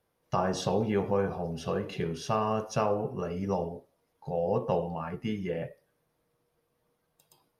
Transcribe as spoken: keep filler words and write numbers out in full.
大嫂要去洪水橋沙洲里路嗰度買啲嘢